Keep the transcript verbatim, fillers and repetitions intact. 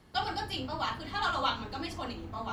ก็มันก็จริงปะวะคือถ้าเราระวังมันก็ไม่ชนอย่างนี้ปะวะ